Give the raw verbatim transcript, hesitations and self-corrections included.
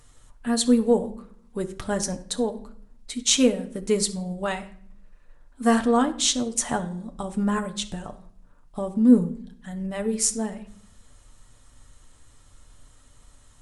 as we walk with pleasant talk to cheer the dismal way. That light shall tell of marriage bell, of moon and merry sleigh.